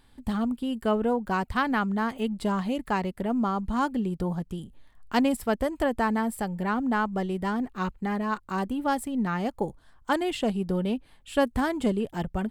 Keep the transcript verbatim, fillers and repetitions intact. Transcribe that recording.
ધામ કી ગૌરવ ગાથા નામના એક જાહેર કાર્યક્રમમાં ભાગ લીધો હતી અને સ્વતંત્રતાના સંગ્રામના બલિદાન આપનારા આદિવાસી નાયકો અને શહીદોને શ્રદ્ધાંજલિ અર્પણ